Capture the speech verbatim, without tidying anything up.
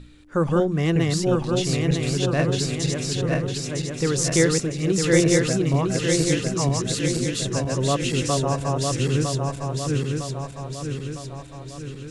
Her whole manner seemed to change for the better. There was scarcely any trace of that mockery of the voluptuous.